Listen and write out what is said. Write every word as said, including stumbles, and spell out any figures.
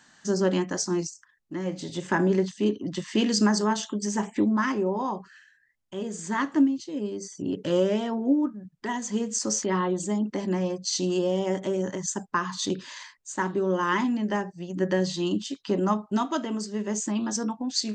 as orientações, né, de, de família, de, fi, de filhos, mas eu acho que o desafio maior é exatamente esse, é o das redes sociais, é a internet, é, é essa parte, sabe, online da vida da gente, que não, não podemos viver sem, mas eu não consigo